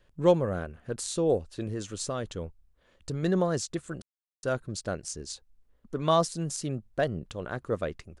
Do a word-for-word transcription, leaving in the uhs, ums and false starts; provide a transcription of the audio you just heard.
Romerin had sought in his recital to minimize different circumstances, but Marsden seemed bent on aggravating them.